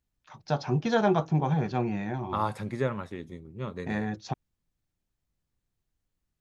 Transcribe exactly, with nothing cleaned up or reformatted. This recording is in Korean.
각자 장기자랑 같은 거 할 예정이에요. 아 장기자랑 하실 예정이군요. 네네. 예,